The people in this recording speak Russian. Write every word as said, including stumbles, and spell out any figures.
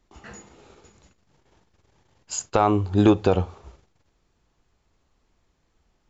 стан лютер